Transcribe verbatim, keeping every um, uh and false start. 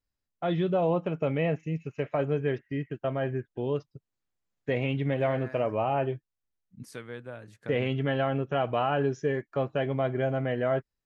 ajuda a outra também, assim, se você faz um exercício, tá mais exposto, você rende melhor no É, trabalho, isso é verdade, você cara. rende melhor no trabalho, você consegue uma grana melhor,